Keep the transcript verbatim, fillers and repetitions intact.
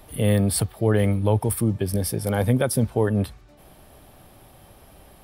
in supporting local food businesses, and I think that's important